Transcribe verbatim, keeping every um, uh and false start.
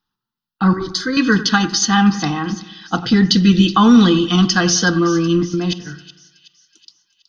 A retriever-type sampan appeared to be the only anti-submarine measure.